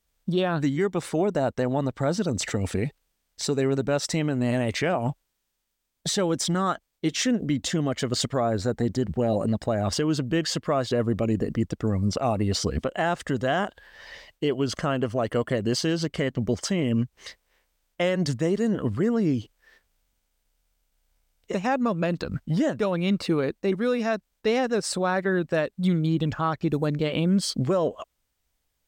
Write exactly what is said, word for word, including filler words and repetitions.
Yeah. The year before that, they won the President's Trophy. So they were the best team in the N H L. So it's not, it shouldn't be too much of a surprise that they did well in the playoffs. It was a big surprise to everybody that beat the Bruins, obviously. But after that, it was kind of like, okay, this is a capable team. And they didn't really... They had momentum yeah. going into it. They really had, they had the swagger that you need in hockey to win games. Well,